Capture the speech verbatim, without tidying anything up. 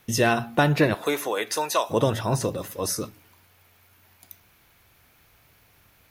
一家搬镇恢复为宗教活动场所的佛寺。